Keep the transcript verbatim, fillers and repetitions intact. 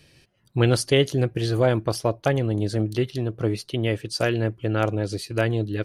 Мы настоятельно призываем посла Танина незамедлительно провести неофициальное пленарное заседание для обсуждения.